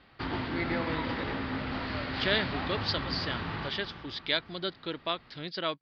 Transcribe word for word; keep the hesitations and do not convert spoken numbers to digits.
चे हुकअप समस्यांक तशेंच हुस्क्याक मदत करपाक थंयच रावपी